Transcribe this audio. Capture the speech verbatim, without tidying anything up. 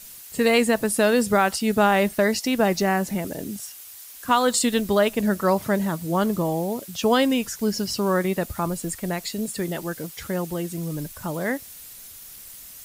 Today's episode is brought to you by Thirsty by Jazz Hammonds. College student Blake and her girlfriend have one goal: join the exclusive sorority that promises connections to a network of trailblazing women of color.